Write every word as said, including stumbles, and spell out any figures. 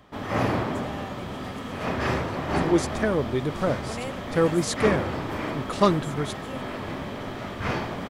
was terribly depressed, terribly scared, and clung to her